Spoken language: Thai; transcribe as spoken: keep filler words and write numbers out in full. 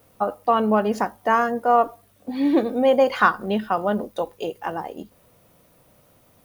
เอ่อ ตอนบริษัทจ้างก็ ไม่ได้ถามนี่คะว่า หนูจบเอกอะไร